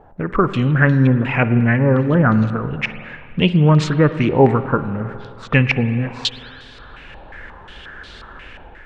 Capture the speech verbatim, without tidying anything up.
their perfume hanging in the heavy night air lay on the village, making one forget the overcurtain of stenchful mist.